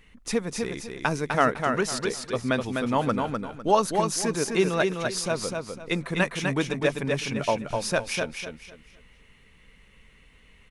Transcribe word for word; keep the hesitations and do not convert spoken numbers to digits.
Activity, as a characteristic of mental phenomena, was considered in Lecture seven in connection with the definition of perception.